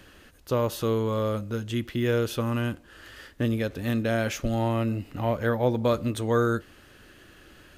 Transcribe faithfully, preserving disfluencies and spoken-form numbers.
It's also uh, the G P S on it. Then you got the N dash one, all, all the buttons work.